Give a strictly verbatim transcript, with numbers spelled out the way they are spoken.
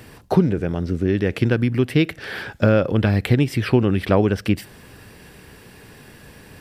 Kunde, wenn man so will, der Kinderbibliothek. Und daher kenne ich sie schon und ich glaube, das geht